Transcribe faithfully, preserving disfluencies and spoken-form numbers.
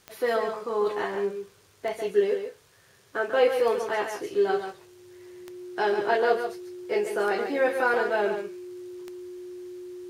film called um, Betty Blue. Um, both films I absolutely loved. Um, I loved Inside. If you're a fan of um,